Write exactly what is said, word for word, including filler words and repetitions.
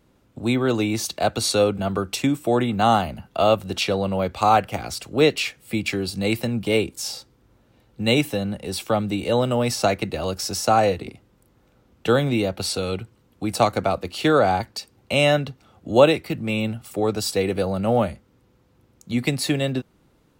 we released episode number two forty-nine of the Chillinois podcast, which features Nathan Gates. Nathan is from the Illinois Psychedelic Society. During the episode, we talk about the Cure Act and what it could mean for the state of Illinois. You can tune into